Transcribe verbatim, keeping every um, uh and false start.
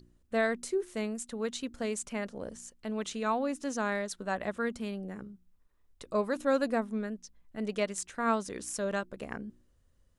There are two things to which he plays Tantalus, and which he always desires without ever attaining them: to overthrow the government, and to get his trousers sewed up again.